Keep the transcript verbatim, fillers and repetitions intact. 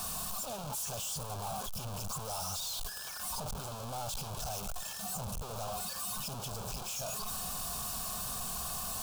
and flash cinema in the grass. I'll put it on the masking tape and pull it up into the picture.